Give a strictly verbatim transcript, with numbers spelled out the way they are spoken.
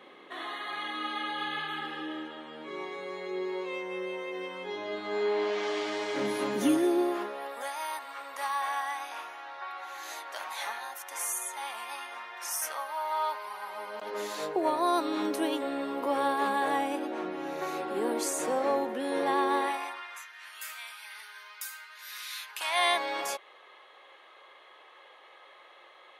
Wondering why you're so blind. Can't